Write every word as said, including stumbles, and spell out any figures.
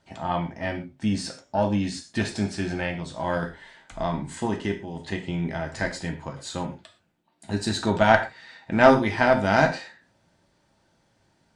Um, and these all these distances and angles are um, fully capable of taking uh, text input. So let's just go back, and now that we have that,